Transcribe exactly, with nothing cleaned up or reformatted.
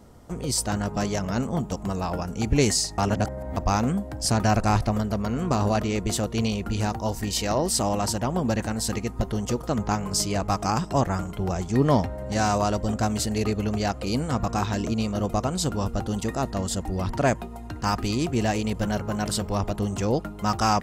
istana bayangan untuk melawan iblis. Kapan? Sadarkah teman-teman bahwa di episode ini pihak official seolah sedang memberikan sedikit petunjuk tentang siapakah orang tua Yuno? Ya, walaupun kami sendiri belum yakin apakah hal ini merupakan sebuah petunjuk atau sebuah trap. Tapi bila ini benar-benar sebuah petunjuk, maka